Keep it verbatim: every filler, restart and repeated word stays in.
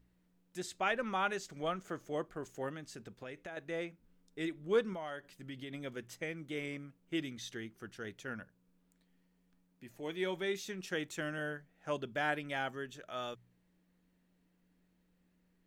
Despite a modest one for four performance at the plate that day, it would mark the beginning of a ten-game hitting streak for Trea Turner. Before the ovation, Trea Turner held a batting average of